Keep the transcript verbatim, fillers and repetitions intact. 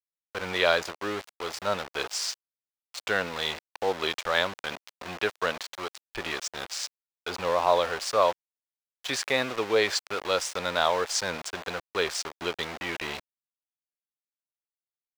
But in the eyes of Ruth was none of this. Sternly, coldly triumphant, indifferent to its piteousness, as Norhala herself, she scanned the waste that less than an hour since had been a place of living beauty.